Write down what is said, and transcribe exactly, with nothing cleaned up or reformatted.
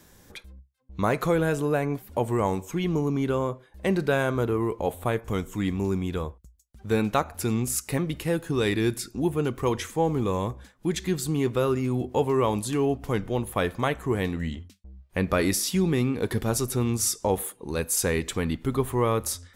My coil has a length of around three millimeters and a diameter of five point three millimeters. The inductance can be calculated with an approach formula which gives me a value of around zero point one five microhenry. And by assuming a capacitance of, let's say, twenty picofarads,